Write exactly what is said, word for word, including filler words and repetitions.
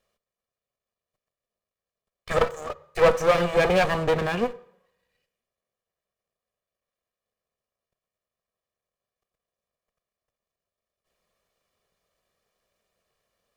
Tu vas pouvoir, tu vas pouvoir y aller avant de déménager?